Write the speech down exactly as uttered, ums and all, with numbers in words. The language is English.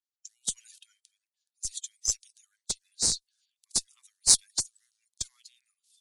Drawers were left open, as if to exhibit their emptiness, but in other respects the room looked tidy enough.